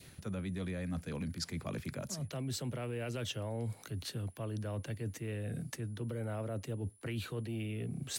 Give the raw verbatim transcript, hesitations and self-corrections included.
teda videli aj na tej olympijskej kvalifikácii. No, tam by som práve ja začal, keď Pali dal také tie, tie dobré návraty alebo príchody z